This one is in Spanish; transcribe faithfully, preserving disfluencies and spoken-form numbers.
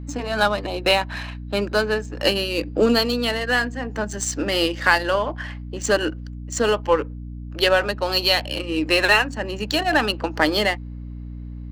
Sería una buena idea. Entonces, eh, una niña de danza, entonces me jaló y sol solo por llevarme con ella, eh, de danza, ni siquiera era mi compañera.